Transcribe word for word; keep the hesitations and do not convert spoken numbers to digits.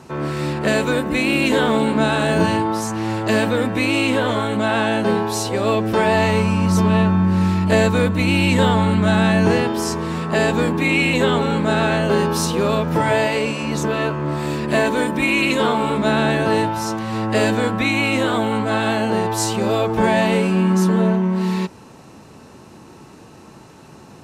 Ever be on my lips, ever be on my lips. Your praise will ever be on my lips, ever be on my lips. Your praise will ever be on my lips, ever be on my lips. Your praise will